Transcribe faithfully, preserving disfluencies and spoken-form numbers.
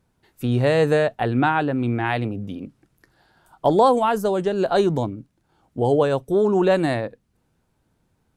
في هذا المعلم من معالم الدين. الله عز وجل أيضا وهو يقول لنا